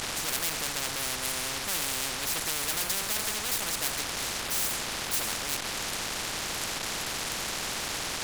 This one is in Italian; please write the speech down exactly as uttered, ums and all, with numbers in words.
sicuramente andava bene. Poi siete, la maggior parte di voi sono stati, insomma,